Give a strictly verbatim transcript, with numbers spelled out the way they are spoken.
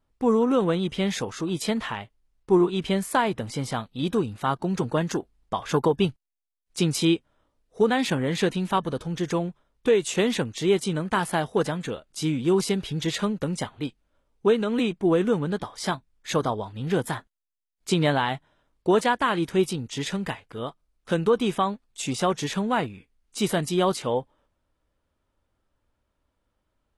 不如论文一篇手术一千台，不如一篇 S I 等现象一度引发公众关注，饱受诟病。近期，湖南省人社厅发布的通知中，对全省职业技能大赛获奖者给予优先评职称等奖励，为能力不为论文的导向，受到网民热赞。近年来，国家大力推进职称改革，很多地方取消职称外语、计算机要求，